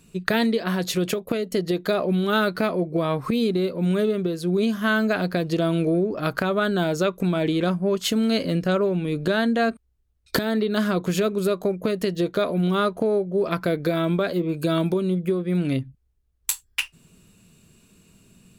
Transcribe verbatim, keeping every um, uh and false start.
kandi aha kiro ky'okwetegyeka omwaka ogwahwire omwebembezi w'ihanga akagira ngu akaba naza kumaliraho kimwe entaro mu Uganda, kandi naha kujaguza kw'okwetegyeka omwaka ogu akagamba ebigambo nibyo bimwe.